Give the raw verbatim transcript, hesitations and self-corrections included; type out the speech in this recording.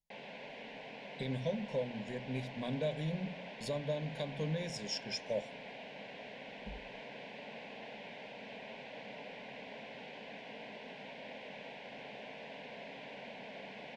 In Hongkong wird nicht Mandarin, sondern Kantonesisch gesprochen.